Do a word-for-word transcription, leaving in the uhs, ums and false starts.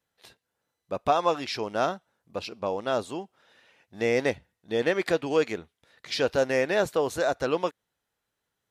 בפעם הראשונה, בעונה הזו, נהנה. נהנה מכדורגל. כשאתה נהנה, אז אתה עושה, אתה לא מרגיש